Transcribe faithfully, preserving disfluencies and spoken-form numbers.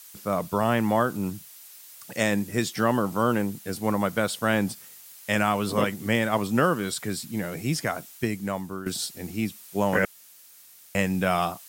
uh, Brian Martin, and his drummer Vernon is one of my best friends. And I was like, man, I was nervous because, you know, he's got big numbers and he's blowing. Yeah. And uh,